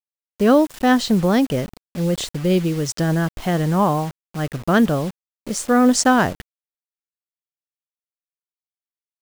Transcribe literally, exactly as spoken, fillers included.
The old-fashioned blanket, in which the baby was done up head and all, like a bundle, is thrown aside.